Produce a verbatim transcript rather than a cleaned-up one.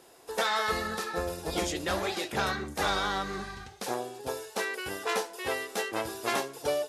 from. You should know where you come from.